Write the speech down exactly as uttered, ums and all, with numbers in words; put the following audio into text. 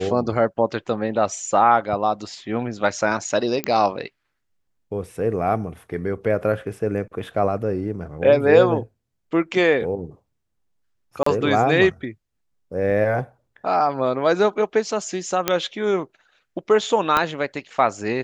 fã do Harry Potter também, da saga lá dos filmes, vai sair uma série legal, velho. Pô, sei lá, mano. Fiquei meio pé atrás com esse elenco escalado aí, mas É vamos ver, né? mesmo? Por quê? Pô, Por causa sei do lá, mano. Snape? É. Ah, mano, mas eu, eu penso assim, sabe? Eu acho que o, o personagem vai ter que fazer,